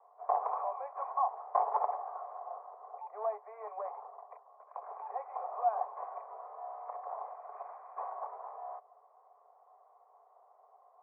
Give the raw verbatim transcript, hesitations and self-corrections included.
Momentum up. U A V in waiting. Taking the flag.